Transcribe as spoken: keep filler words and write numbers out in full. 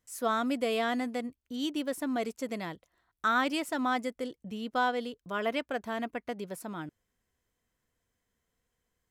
സ്വാമി ദയാനന്ദൻ ഈ ദിവസം മരിച്ചതിനാൽ ആര്യസമാജത്തിൽ ദീപാവലി വളരെ പ്രധാനപ്പെട്ട ദിവസമാണ്.